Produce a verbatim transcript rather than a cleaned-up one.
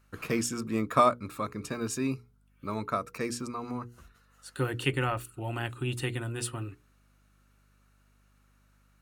cases being caught in fucking Tennessee. No one caught the cases no more. Let's go ahead and kick it off. Womack, who are you taking on this one?